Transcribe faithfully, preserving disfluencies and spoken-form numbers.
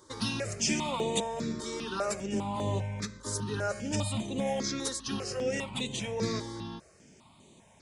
Девчонки давно спят, но соткнувшись чужое плечо.